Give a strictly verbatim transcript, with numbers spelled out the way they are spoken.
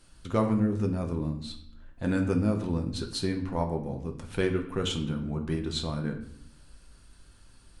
governor of the Netherlands, and in the Netherlands it seemed probable that the fate of Christendom would be decided.